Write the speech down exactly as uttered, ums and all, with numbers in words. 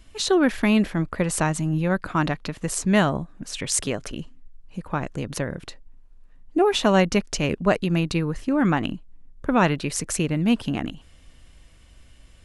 I shall refrain from criticizing your conduct of this mill, Mister Skeelty, he quietly observed. Nor shall I dictate what you may do with your money, provided you succeed in making any.